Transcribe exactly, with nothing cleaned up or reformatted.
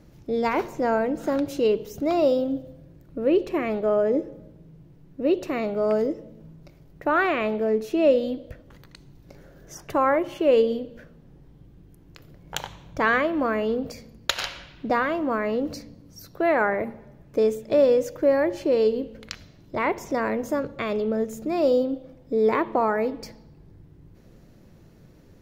Let's learn some shapes name. Rectangle, rectangle, triangle shape, star shape, diamond, diamond, square. This is square shape. Let's learn some animals name. Leopard,